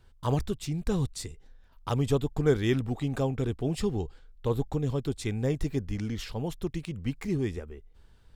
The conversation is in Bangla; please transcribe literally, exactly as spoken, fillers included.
আমার তো চিন্তা হচ্ছে আমি যতক্ষণে রেল বুকিং কাউন্টারে পৌঁছব, ততক্ষণে হয়তো চেন্নাই থেকে দিল্লির সমস্ত টিকিট বিক্রি হয়ে যাবে।